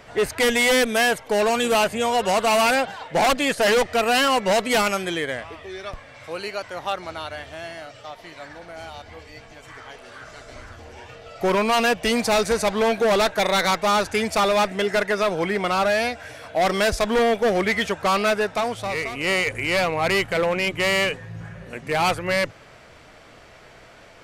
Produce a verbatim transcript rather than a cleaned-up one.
इसके लिए मैं कॉलोनी वासियों का बहुत आभार है, बहुत ही सहयोग कर रहे हैं और बहुत ही आनंद ले रहे हैं। होली का त्यौहार मना रहे हैं, काफी रंगों में आप लोग एक जैसे दिखाई दे रहे हैं। कोरोना ने तीन साल से सब लोगों को अलग कर रखा था, आज तीन साल बाद मिलकर के सब होली मना रहे हैं और मैं सब लोगों को होली की शुभकामनाएं देता हूँ। ये ये हमारी कॉलोनी के इतिहास में